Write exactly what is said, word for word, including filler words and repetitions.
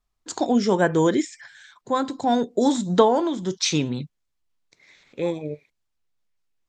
com os jogadores quanto com os donos do time. É,